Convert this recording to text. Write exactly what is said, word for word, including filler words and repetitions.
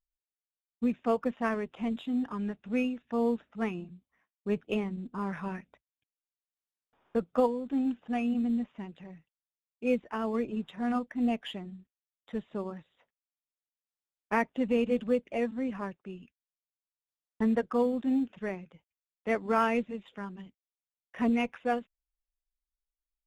We focus our attention on the threefold flame within our heart. The golden flame in the center is our eternal connection to Source, activated with every heartbeat, and the golden thread that rises from it connects us